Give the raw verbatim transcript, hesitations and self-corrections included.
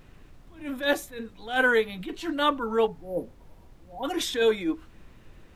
Invest in lettering and get your number real bold. Well, I'm going to show you